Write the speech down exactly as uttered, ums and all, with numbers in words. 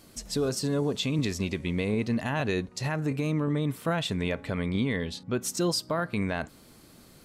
so as to know what changes need to be made and added to have the game remain fresh in the upcoming years, but still sparking that